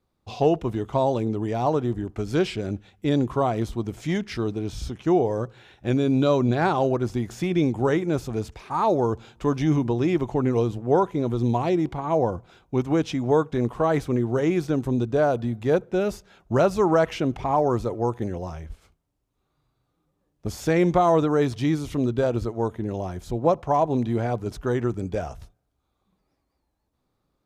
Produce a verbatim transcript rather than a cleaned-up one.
hope of your calling, the reality of your position in Christ with a future that is secure, and then know now what is the exceeding greatness of his power towards you who believe, according to his working of his mighty power with which he worked in Christ when he raised him from the dead. Do you get this? Resurrection power is at work in your life. The same power that raised Jesus from the dead is at work in your life. So what problem do you have that's greater than death?